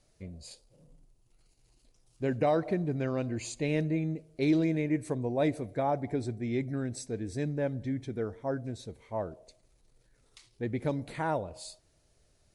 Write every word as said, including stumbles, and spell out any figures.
They're darkened in their understanding, alienated from the life of God because of the ignorance that is in them due to their hardness of heart. They become callous.